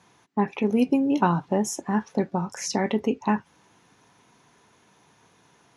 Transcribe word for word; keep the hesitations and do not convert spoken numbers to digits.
After leaving the office, Afflerbach started the Afflerbach Company.